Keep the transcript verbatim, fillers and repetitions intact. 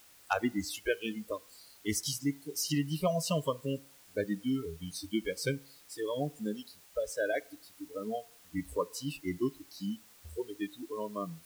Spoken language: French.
avaient des super résultats. Et ce qui les, ce qui les différencie en fin de compte bah, des deux, de ces deux personnes, c'est vraiment qu'il y en avait qui passaient à l'acte, qui étaient vraiment des proactifs, et d'autres qui remettaient tout au lendemain. Donc,